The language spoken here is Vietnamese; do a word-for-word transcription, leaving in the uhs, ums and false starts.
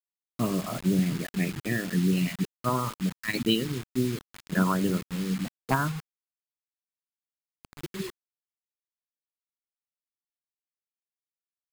Ờ, ở nhà dạo này á, ở nhà chỉ có một hai tiếng thôi chứ ra ngoài đường thì nắng lắm.